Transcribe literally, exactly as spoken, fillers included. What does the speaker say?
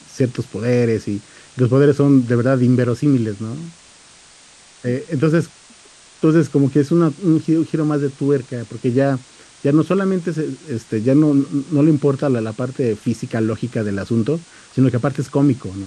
ciertos poderes y los poderes son de verdad inverosímiles, ¿no? Eh, entonces, entonces como que es una, un giro, giro más de tuerca, porque ya, ya no solamente se, este, ya no, no le importa la, la parte física, lógica del asunto, sino que aparte es cómico, ¿no?